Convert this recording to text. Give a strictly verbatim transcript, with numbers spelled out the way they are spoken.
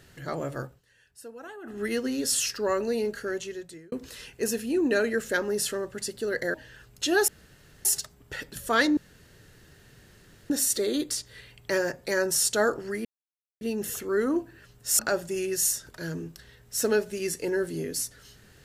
however. So what I would really strongly encourage you to do is, if you know your family's from a particular area, just find the state and, and start reading through some of these um, some of these interviews.